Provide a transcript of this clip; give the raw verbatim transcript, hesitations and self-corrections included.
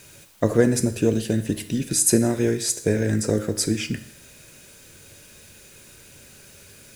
Auch wenn es natürlich ein fiktives Szenario ist, wäre ein solcher Zwischen